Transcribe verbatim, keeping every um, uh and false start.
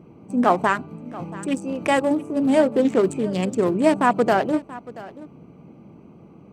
警告发。据悉，该公司没有遵守去年九月发布的六发布的六。